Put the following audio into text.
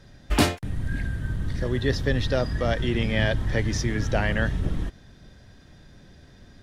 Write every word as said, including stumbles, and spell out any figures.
So we just finished up uh, eating at Peggy Sue's Diner.